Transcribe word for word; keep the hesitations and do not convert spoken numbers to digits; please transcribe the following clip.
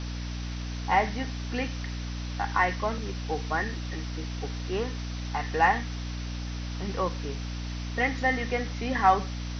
As you click the icon, it open and click OK, apply and OK. Friends, well, you can see how